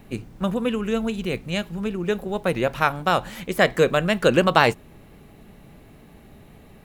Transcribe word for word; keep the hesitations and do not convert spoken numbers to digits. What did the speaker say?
มันพูดไม่รู้เรื่องว่าอีเด็กเนี้ยกูพูดไม่รู้เรื่องกูว่าไปเดี๋ยวจะพังเปล่าไอสัตว์เกิดมันแม่งเกิดเรื่องมาบ่าย